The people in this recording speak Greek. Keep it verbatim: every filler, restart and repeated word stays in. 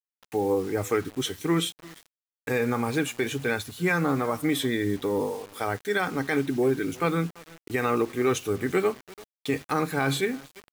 από διαφορετικούς εχθρούς, ε, να μαζέψει περισσότερα στοιχεία, να αναβαθμίσει το χαρακτήρα, να κάνει ό,τι μπορεί τέλος πάντων για να ολοκληρώσει το επίπεδο, και αν χάσει